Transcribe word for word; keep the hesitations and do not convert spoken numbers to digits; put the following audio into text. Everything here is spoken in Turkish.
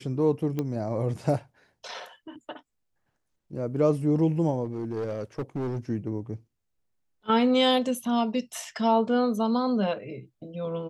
Şimdi oturdum ya orada. Ya biraz yoruldum ama böyle ya. Çok yorucuydu bugün. Aynı yerde sabit kaldığın zaman da e,